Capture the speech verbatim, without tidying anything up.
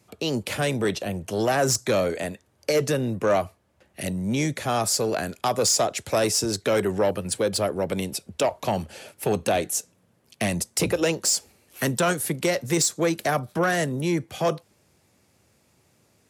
in Cambridge and Glasgow and Edinburgh and Newcastle and other such places. Go to Robin's website, robin ince dot com, for dates and ticket links. And don't forget this week our brand new podcast.